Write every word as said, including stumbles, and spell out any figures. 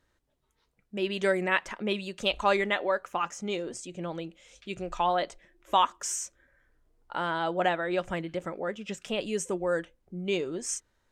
Maybe during that time, maybe you can't call your network Fox News. You can only, you can call it Fox, uh, whatever. You'll find a different word. You just can't use the word news.